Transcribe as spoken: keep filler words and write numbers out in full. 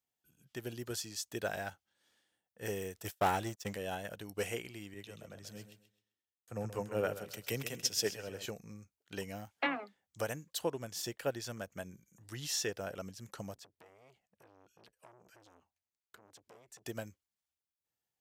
det er vel lige præcis det, der er øh, det farlige, tænker jeg, og det ubehagelige i virkeligheden, at man ligesom ikke på nogle punkter i hvert fald kan genkende sig selv i relationen længere. Hvordan tror du, man sikrer, ligesom, at man resetter, eller man ligesom kommer tilbage, altså, kommer tilbage til det, man